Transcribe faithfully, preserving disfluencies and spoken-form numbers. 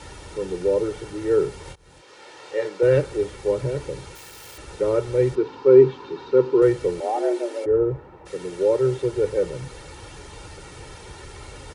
from the waters of the earth. And that is what happened. God made the space to separate the waters of the earth from the waters of the heavens.